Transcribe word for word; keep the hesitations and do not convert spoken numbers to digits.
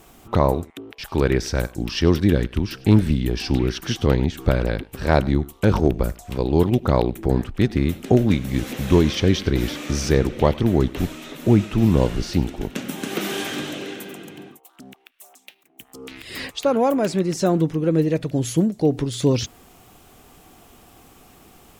local, esclareça os seus direitos, envie as suas questões para rádio arroba valor local ponto pt ou ligue dois seis três zero quatro oito oito nove cinco. Está no ar mais uma edição do programa Direto ao Consumo com o professor